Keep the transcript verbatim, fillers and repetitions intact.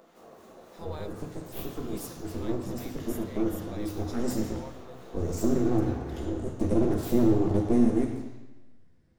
However, we sometimes make mistakes by looking forward.